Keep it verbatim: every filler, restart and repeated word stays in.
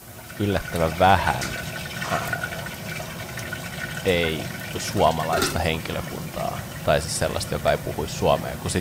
yllättävän vähän ää, ei suomalaista henkilökuntaa, tai siis sellaista, joka ei puhuisi suomea, kun